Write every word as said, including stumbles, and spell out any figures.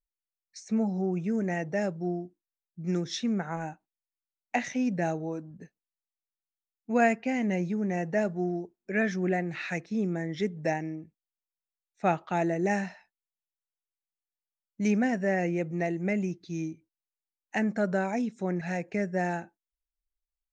اسمه يوناداب بن شمعة أخي داود. وكان يوناداب رجلا حكيما جدا، فقال له: لماذا يا ابن الملك أنت ضعيف هكذا